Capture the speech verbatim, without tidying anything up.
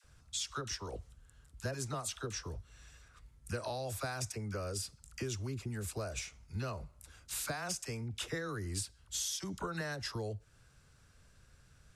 scriptural. That is not scriptural. That all fasting does is weaken your flesh. No. Fasting carries supernatural